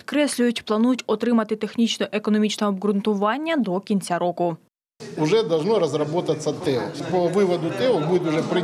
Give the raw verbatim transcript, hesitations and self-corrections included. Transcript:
Підкреслюють, планують отримати технічно-економічне обґрунтування до кінця року. Уже должно разработаться ТЭО. По выводу ТЭО будет уже принято